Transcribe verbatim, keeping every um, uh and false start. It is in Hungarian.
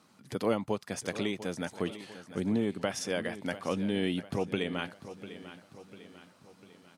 Tehát olyan podcastek léteznek, hogy, hogy nők beszélgetnek a női problémák